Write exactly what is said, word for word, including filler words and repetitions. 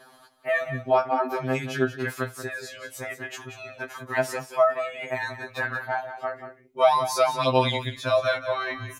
And what are the major differences, you would say, between the Progressive Party and the Democratic Party? Well, on some level, you can tell that by